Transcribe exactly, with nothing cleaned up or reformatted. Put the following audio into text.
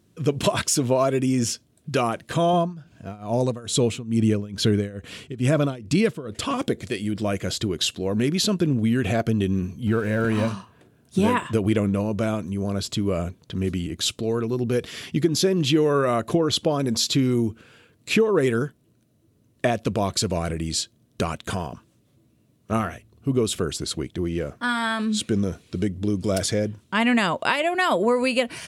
the box of oddities dot com. Uh, all of our social media links are there. If you have an idea for a topic that you'd like us to explore, maybe something weird happened in your area yeah. that, that we don't know about and you want us to uh, to maybe explore it a little bit, you can send your uh, correspondence to curator at the box of oddities dot com. All right. Who goes first this week? Do we uh, um, spin the, the big blue glass head? I don't know. I don't know. Were we gonna?